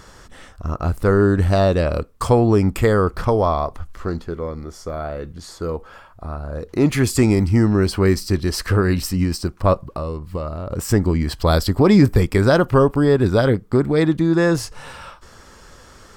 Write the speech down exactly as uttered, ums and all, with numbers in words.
Uh, a third had a Colon Care Co-op printed on the side. So uh, interesting and humorous ways to discourage the use of, pu- of uh, single-use plastic. What do you think? Is that appropriate? Is that a good way to do this?